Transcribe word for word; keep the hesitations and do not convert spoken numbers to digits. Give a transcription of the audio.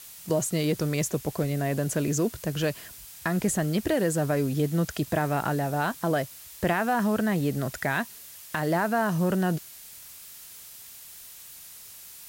vlastne je to miesto pokojne na jeden celý zub, takže Anke sa neprerezávajú jednotky pravá a ľavá, ale pravá horná jednotka a ľavá horná